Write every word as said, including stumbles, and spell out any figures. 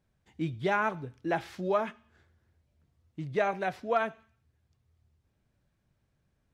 Ils gardent la foi. Ils gardent la foi.